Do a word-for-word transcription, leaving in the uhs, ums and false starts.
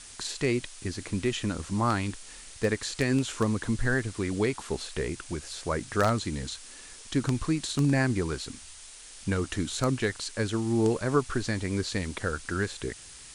state is a condition of mind that extends from a comparatively wakeful state with slight drowsiness to complete somnambulism. No two subjects, as a rule, ever presenting the same characteristic.